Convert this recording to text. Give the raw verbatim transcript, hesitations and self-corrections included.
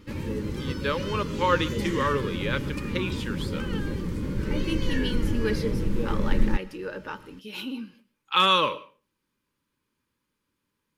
You don't want to party too early. You have to pace yourself. I think he means he wishes he felt like I do about the game. Oh.